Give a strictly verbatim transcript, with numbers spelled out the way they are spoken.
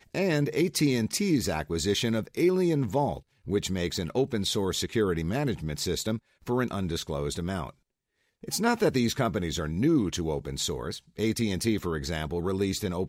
and A T and T's acquisition of Alien Vault, which makes an open-source security management system for an undisclosed amount. It's not that these companies are new to open source. A T and T, for example, released an open